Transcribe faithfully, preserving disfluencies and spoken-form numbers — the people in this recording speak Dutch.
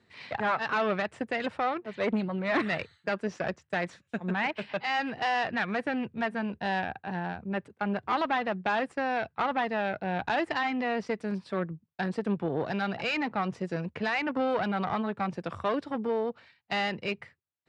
Ja, nou, een ouderwetse telefoon. Dat weet niemand meer. Nee, dat is uit de tijd van mij. En uh, nou, met een, met een, uh, uh, met aan de allebei de buiten, allebei de uh, uiteinden zit een soort, uh, zit een bol. En aan de ene kant zit een kleine bol en aan de andere kant zit een grotere bol. En ik